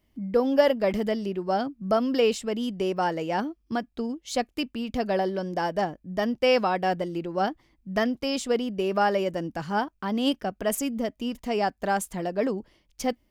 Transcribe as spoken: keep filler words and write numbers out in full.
ಡೊಂಗರ್‌ಗಢದಲ್ಲಿರುವ ಬಂಬ್ಲೇಶ್ವರಿ ದೇವಾಲಯ ಮತ್ತು ಶಕ್ತಿಪೀಠಗಳಲ್ಲೊಂದಾದ ದಂತೇವಾಡಾದಲ್ಲಿರುವ ದಂತೇಶ್ವರಿ ದೇವಾಲಯದಂತಹ ಅನೇಕ ಪ್ರಸಿದ್ಧ ತೀರ್ಥಯಾತ್ರಾ ಸ್ಥಳಗಳು ಛತ್ತೀಸ್‌ಗಢದ